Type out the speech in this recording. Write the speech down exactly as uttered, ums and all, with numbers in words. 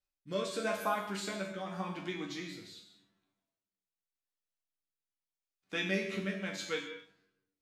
Most of that five percent have gone home to be with Jesus. They made commitments, but